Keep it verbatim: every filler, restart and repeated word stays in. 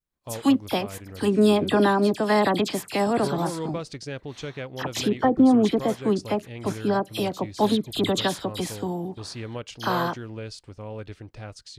svůj text klidně do námětové rady Českého rozhlasu a případně můžete svůj text posílat i jako povídky do časopisů a